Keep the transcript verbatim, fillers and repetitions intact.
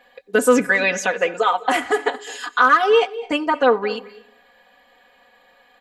This is a great way to start things off. I think that the re